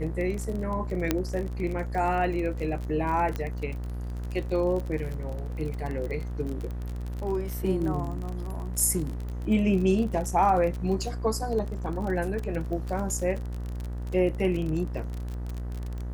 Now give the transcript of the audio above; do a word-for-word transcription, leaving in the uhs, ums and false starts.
gente dice, no, que me gusta el clima cálido, que la playa, que, que todo, pero no, el calor es duro. Uy, sí, y, no, no, no. Sí, y limita, ¿sabes? Muchas cosas de las que estamos hablando y que nos gustan hacer, eh, te limitan.